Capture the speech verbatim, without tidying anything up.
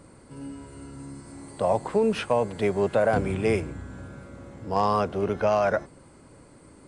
তখন সব দেবতারা মিলে মা দুর্গার